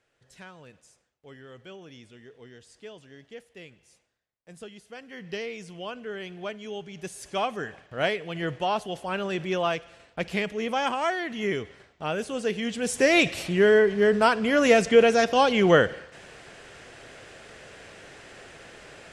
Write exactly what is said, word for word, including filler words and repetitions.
talents or your abilities or your, or your skills or your giftings. And so you spend your days wondering when you will be discovered, right? When your boss will finally be like, I can't believe I hired you. Uh, this was a huge mistake. You're, you're not nearly as good as I thought you were.